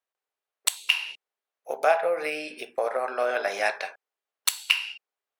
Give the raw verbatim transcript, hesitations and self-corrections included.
Obato rii I poto loyo layata.